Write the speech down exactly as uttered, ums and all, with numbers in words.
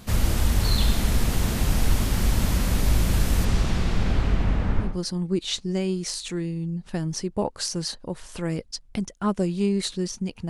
tables on which lay strewn fancy boxes of thread and other useless knickknacks.